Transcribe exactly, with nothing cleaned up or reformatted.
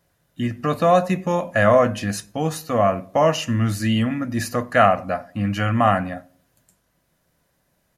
Il prototipo è oggi esposto al Porsche Museum di Stoccarda, in Germania.